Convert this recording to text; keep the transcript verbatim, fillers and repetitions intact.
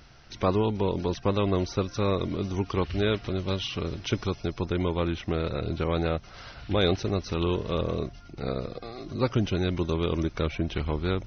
spadło, bo, bo spadał nam z serca dwukrotnie, ponieważ trzykrotnie podejmowaliśmy działania mające na celu e, e, zakończenie budowy Orlika w Święciechowie.